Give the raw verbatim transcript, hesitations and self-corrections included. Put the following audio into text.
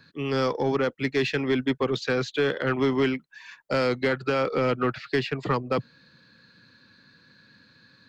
uh, our application will be processed and we will uh, get the uh, notification from the